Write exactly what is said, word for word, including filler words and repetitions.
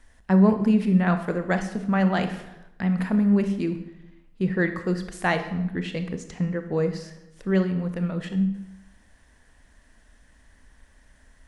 I won't leave you now for the rest of my life. I'm coming with you, he heard close beside him Grushenka's tender voice, thrilling with emotion.